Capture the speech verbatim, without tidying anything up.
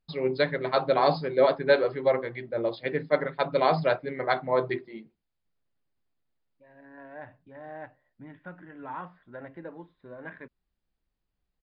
وتذاكر لحد العصر، الوقت ده يبقى فيه بركة جدا. لو صحيت الفجر لحد العصر هتلم معاك مواد كتير. ياه ياه، من الفجر للعصر ده انا كده بص انا اخر.